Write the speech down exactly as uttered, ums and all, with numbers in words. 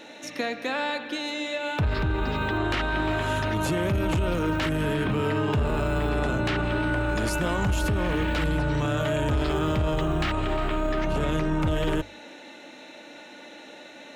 как я. Где же ты была? Не знал, что ты моя. Я не